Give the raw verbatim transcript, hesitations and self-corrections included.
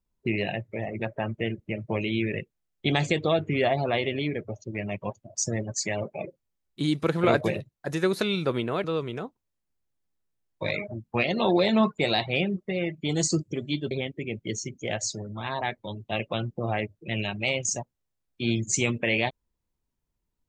actividades, pues hay bastante el tiempo libre. Y más que todo actividades al aire libre, pues que en la costa hace demasiado calor. Y por ejemplo, ¿a Pero ti, pues, a ti te gusta el dominó, el dominó? pues bueno, bueno, que la gente tiene sus truquitos, hay gente que empieza y que a sumar, a contar cuántos hay en la mesa y siempre gana.